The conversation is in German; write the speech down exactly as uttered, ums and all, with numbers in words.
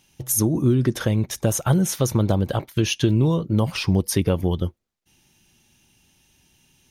so ölgetränkt, dass alles, was man damit abwischte, nur noch schmutziger wurde.